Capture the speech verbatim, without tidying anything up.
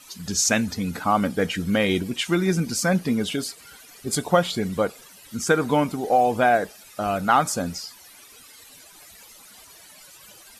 dissenting comment that you've made, which really isn't dissenting. It's just, it's a question. But instead of going through all that uh, nonsense,